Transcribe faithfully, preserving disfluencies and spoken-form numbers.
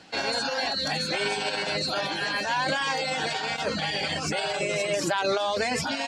Lo